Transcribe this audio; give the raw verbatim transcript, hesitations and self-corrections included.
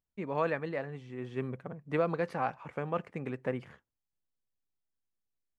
يبقى هو اللي يعمل لي اعلان الج- الجيم كمان. دي بقى ما جاتش ع- حرفيا ماركتنج للتاريخ.